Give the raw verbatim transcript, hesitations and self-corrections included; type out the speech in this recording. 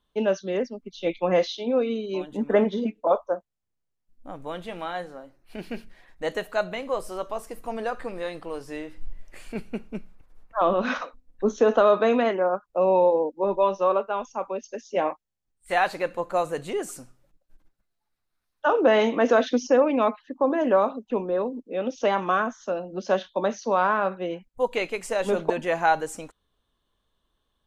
Minas mesmo, que tinha aqui um restinho, e Bom um creme demais. de ricota. Ah, bom demais, velho. Deve ter ficado bem gostoso. Aposto que ficou melhor que o meu, inclusive. Não, o seu tava bem melhor. O gorgonzola dá um sabor especial. Você acha que é por causa disso? Também, mas eu acho que o seu nhoque ficou melhor que o meu. Eu não sei, a massa do seu acho que ficou mais suave. Por quê? O que que você O meu achou que deu ficou. de errado assim?